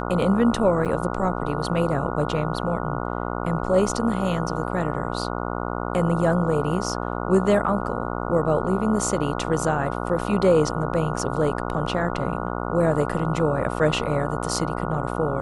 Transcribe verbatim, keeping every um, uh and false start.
An inventory of the property was made out by James Morton and placed in the hands of the creditors, and the young ladies, with their uncle, were about leaving the city to reside for a few days on the banks of Lake Pontchartrain, where they could enjoy a fresh air that the city could not afford.